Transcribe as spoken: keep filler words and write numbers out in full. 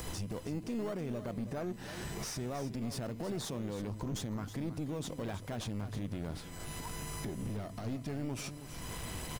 ¿En qué lugares de la capital se va a utilizar? ¿Cuáles son los, los cruces más críticos o las calles más críticas? Eh, mira, ahí tenemos